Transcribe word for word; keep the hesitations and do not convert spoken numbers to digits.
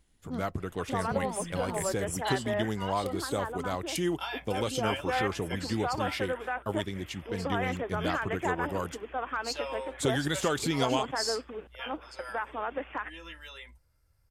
from that particular standpoint. And like I said, we couldn't be doing a lot of this stuff without you, the listener, for sure. So we do appreciate everything that you've been doing in that particular regard. So, so you're going to start seeing a lot. Yeah, those are really, really important.